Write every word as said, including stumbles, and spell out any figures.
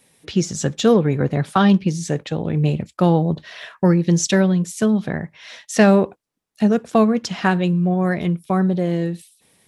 pieces of jewelry, or they're fine pieces of jewelry made of gold or even sterling silver. So I look forward to having more informative